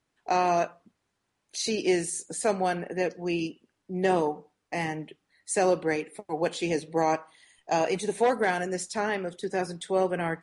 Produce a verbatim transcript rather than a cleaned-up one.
Uh, she is someone that we know and celebrate for what she has brought uh, into the foreground in this time of two thousand twelve in our